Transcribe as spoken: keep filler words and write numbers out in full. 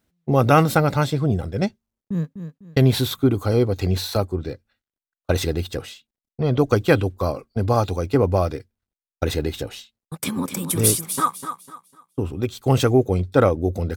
まあ旦那さんが単身赴任なんでね、うんうんうん、テニススクール通えばテニスサークルで彼氏ができちゃうし、ね、どっか行けばどっか、ね、バーとか行けばバーで彼氏ができちゃうし、モテモテ女子だ。そうそう。で既婚者合コン行ったら合コンで